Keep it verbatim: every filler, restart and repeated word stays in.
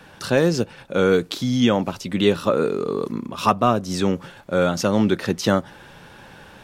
treize, euh, qui en particulier euh, rabat, disons, euh, un certain nombre de chrétiens